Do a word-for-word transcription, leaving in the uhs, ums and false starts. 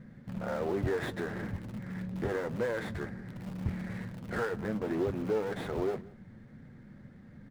Uh, we just uh, did our best to hurt him, but he wouldn't do it, so we'll